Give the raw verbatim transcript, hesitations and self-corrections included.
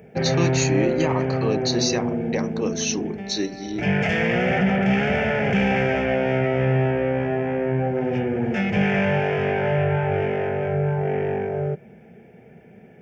砗磲亚科之下两个属之一。